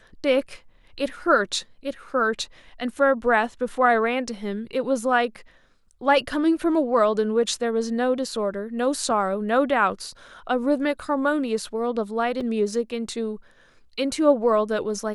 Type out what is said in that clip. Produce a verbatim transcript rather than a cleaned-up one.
Dick, it hurt, it hurt, and for a breath before I ran to him, it was like, like coming from a world in which there was no disorder, no sorrow, no doubts, a rhythmic, harmonious world of light and music into, into a world that was like